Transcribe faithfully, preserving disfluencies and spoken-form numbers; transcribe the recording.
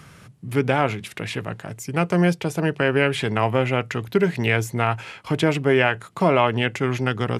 wydarzyć w czasie wakacji. Natomiast czasami pojawiają się nowe rzeczy, których nie zna, chociażby jak kolonie czy różnego rodzaju